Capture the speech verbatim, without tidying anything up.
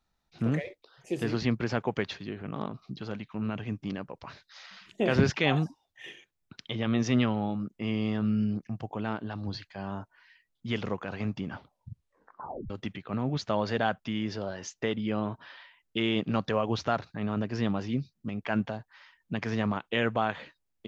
¿Mm? Ok, sí, De eso sí. siempre saco pecho. Yo dije, no, yo salí con una argentina, papá. El caso es que mm, ella me enseñó eh, mm, un poco la, la música y el rock argentino. Lo típico, ¿no? Gustavo Cerati, Soda Stereo, eh, No Te Va a Gustar, hay una banda que se llama así, me encanta, una que se llama Airbag,